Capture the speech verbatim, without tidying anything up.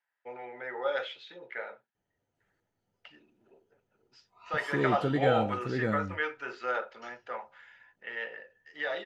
no meio oeste, assim, cara. Que, sabe, Sei, aquelas tô ligado, bombas, tô assim, ligado. Quase no meio do deserto, né? Então, é, e aí